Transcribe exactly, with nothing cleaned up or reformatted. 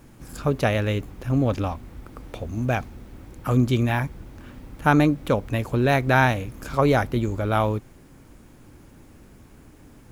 เข้าใจอะไรทั้งหมดหรอกผมแบบเอาจริงๆนะถ้าแม่งจบในคนแรกได้เขาอยากจะอยู่กับเรา